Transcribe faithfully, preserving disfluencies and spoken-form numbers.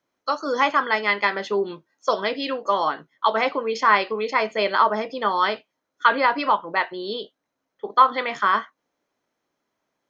ก็คือให้ทำรายงานการประชุมส่งให้พี่ดูก่อนเอาไปให้คุณวิชัยคุณวิชัยเซ็นแล้วเอาไปให้พี่น้อยคราวที่แล้วพี่บอกหนูแบบนี้ถูกต้องใช่ไหมคะ